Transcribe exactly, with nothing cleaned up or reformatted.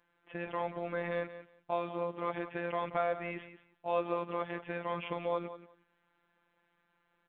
تهران بومهن، آزاد راه تهران پرویز، آزاد راه تهران شمال.